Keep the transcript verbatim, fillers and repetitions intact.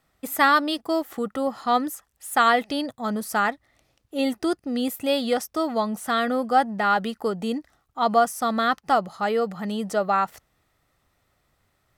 इसामीको फुटुहम्स साल्टिनअनुसार इल्तुत्मिसले यस्तो वंशाणुगत दावीको दिन अब समाप्त भयो भनी जवाफ